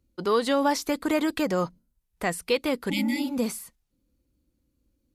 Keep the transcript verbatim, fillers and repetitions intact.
同情はしてくれるけど、助けてくれないんです。